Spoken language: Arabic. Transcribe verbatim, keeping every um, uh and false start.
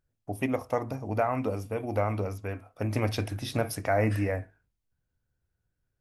وفي اللي اختار ده، وده عنده اسباب وده عنده اسباب، فانت ما تشتتيش نفسك عادي يعني.